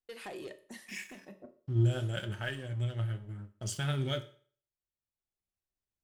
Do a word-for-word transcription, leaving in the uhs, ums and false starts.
الحقيقة. لا لا، الحقيقة إن أنا بحبها، أصل إحنا دلوقتي